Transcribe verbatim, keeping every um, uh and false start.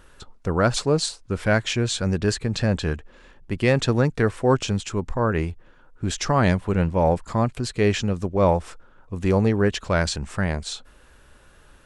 The restless, the factious, and the discontented began to link their fortunes to a party whose triumph would involve confiscation of the wealth of the only rich class in France.